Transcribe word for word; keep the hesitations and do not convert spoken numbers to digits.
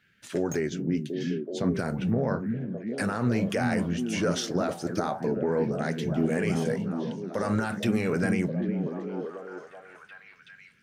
four days a week, sometimes more. And I'm the guy who's just left the top of the world and I can do anything, but I'm not doing it with any